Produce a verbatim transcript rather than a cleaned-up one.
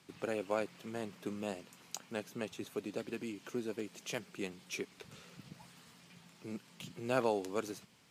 Bray Wyatt man to man. Next match is for the W W E Cruiserweight Championship. Neville versus